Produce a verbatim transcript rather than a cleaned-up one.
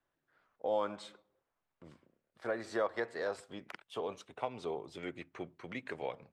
Und vielleicht ist sie auch jetzt erst wie zu uns gekommen, so, so wirklich pu publik geworden.